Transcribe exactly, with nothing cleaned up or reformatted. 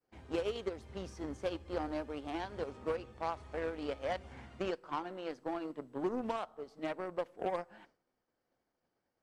Yea, there's peace and safety on every hand. There's great prosperity ahead. The economy is going to bloom up as never before.